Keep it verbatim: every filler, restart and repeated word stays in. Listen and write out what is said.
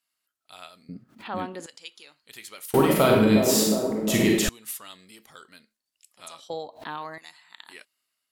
Um, How long it, does it take you? It takes about forty-five minutes to get to and from the apartment. That's uh, a whole hour and a half. Yeah.